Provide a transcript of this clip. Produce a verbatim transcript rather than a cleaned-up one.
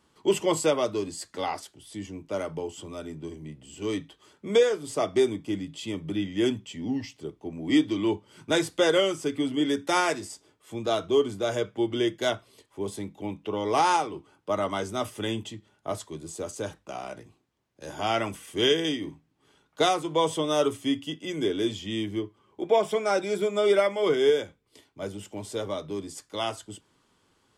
Os conservadores clássicos se juntaram a Bolsonaro em dois mil e dezoito, mesmo sabendo que ele tinha Brilhante Ustra como ídolo, na esperança que os militares, fundadores da República, fossem controlá-lo para mais na frente as coisas se acertarem. Erraram feio. Caso Bolsonaro fique inelegível, o bolsonarismo não irá morrer, mas os conservadores clássicos